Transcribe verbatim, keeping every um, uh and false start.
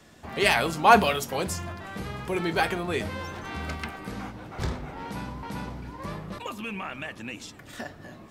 Yeah, those are my bonus points. Putting me back in the lead. Must have been my imagination.